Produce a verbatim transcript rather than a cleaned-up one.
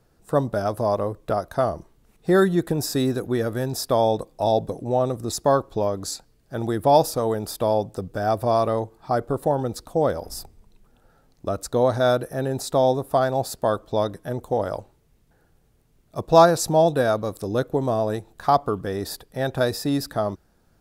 from bavauto dot com. Here you can see that we have installed all but one of the spark plugs, and we've also installed the Bavauto high-performance coils. Let's go ahead and install the final spark plug and coil. Apply a small dab of the Liqui Moly copper-based anti-seize compound.